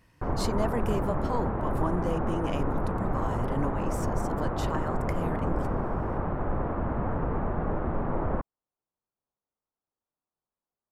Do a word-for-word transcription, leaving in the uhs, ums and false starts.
She never gave up hope of one day being able to provide an oasis of a childcare inclusion.